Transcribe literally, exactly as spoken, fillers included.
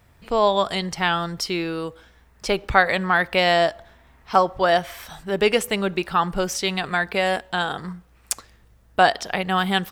people in town to take part in market, help with, the biggest thing would be composting at market. Um, but I know a handful